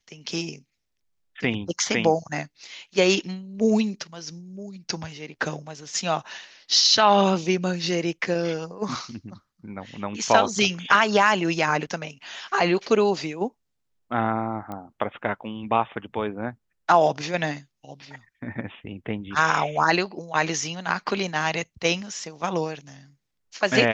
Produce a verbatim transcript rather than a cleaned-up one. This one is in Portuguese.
Tem que, sim, tem que ser sim. bom, né? E aí, muito, mas muito manjericão. Mas assim, ó, chove manjericão. Não, não E falta. salzinho. Ah, e alho, e alho também. Alho cru, viu? Ah, pra ficar com um bafo depois, né? Ah, óbvio, né? Óbvio. Sim, entendi. Ah, um alho, um alhozinho na culinária tem o seu valor, né? Fazer É,